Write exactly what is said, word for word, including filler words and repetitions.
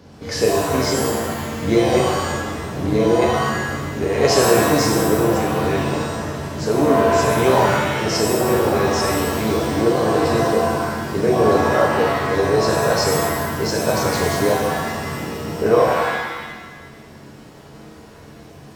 Excelentísimo, viene, viene de ese excelentísimo que no tiene derecho. Seguro que el Señor, el Señor viene del señorío, y yo no necesito, y vengo del trato de esa clase, de esa clase social. Pero